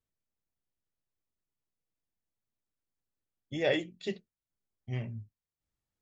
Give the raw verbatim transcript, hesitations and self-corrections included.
E aí que. Hum.